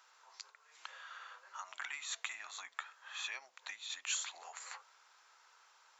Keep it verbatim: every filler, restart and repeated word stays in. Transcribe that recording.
английский язык семь тысяч слов